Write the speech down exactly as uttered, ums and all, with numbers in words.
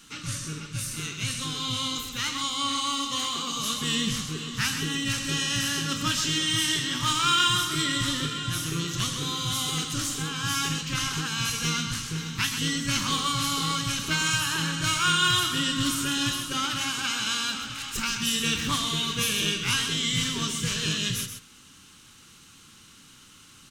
گفتم آقایی همه دل خوشی هایی امروز با تو سر کردم انگیزه های فردایی دوست دارم تعبیر خواب منی حسین